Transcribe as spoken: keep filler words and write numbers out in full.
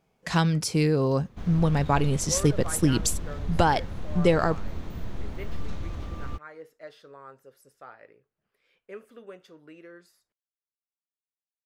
come to when my body needs to sleep, it sleeps. But there are eventually reaching the highest echelons of society. Influential leaders